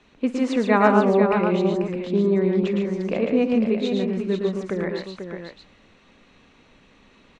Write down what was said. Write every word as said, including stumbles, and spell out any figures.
His disregard on all occasions of pecuniary interests gave me a conviction of his liberal spirit.